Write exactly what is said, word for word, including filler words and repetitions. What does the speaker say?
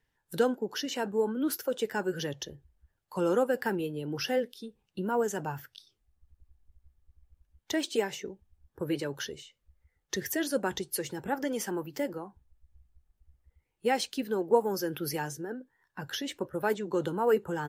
W domku Krzysia było mnóstwo ciekawych rzeczy. Kolorowe kamienie, muszelki i małe zabawki. Cześć, Jasiu, powiedział Krzyś. Czy chcesz zobaczyć coś naprawdę niesamowitego? Jaś kiwnął głową z entuzjazmem, a Krzyś poprowadził go do małej polany,